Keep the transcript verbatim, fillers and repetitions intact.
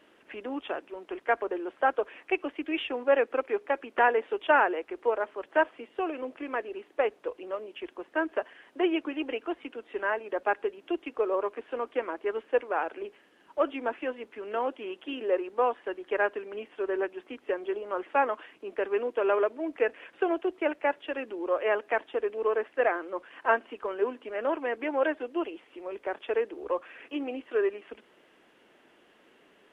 fiducia, ha aggiunto il Capo dello Stato, che costituisce un vero e proprio capitale sociale che può rafforzarsi solo in un clima di rispetto, in ogni circostanza, degli equilibri costituzionali da parte di tutti coloro che sono chiamati ad osservarli. Oggi i mafiosi più noti, i killer, i boss, ha dichiarato il ministro della giustizia Angelino Alfano, intervenuto all'Aula Bunker, sono tutti al carcere duro e al carcere duro resteranno. Anzi, con le ultime norme abbiamo reso durissimo il carcere duro. Il ministro dell'istruzione